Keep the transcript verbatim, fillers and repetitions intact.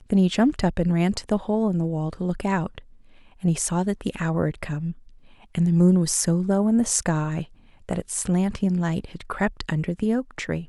Then he jumped up and ran to the hole in the wall to look out, and he saw that the hour had come, and the moon was so low in the sky that its slanting light had crept under the oak tree.